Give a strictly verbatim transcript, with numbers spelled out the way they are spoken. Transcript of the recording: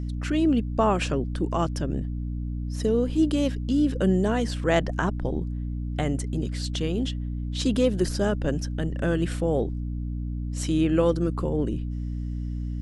extremely partial to autumn, so he gave Eve a nice red apple, and in exchange she gave the serpent an early fall. See Lord Macaulay.